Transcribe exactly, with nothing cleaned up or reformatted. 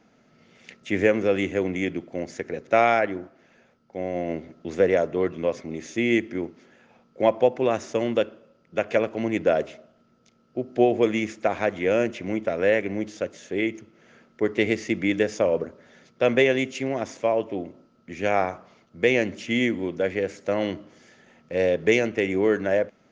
Tivemos ali reunido com o secretário, com os vereadores do nosso município, com a população da, daquela comunidade. O povo ali está radiante, muito alegre, muito satisfeito por ter recebido essa obra. Também ali tinha um asfalto já bem antigo, da gestão é, bem anterior, na época